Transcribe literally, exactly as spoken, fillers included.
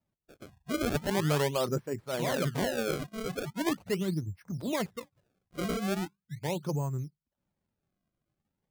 Yapamadılar onlar da seksen yani. Bu maçı kazanabilirdin. Çünkü bu maçta Bal Kabağı'nın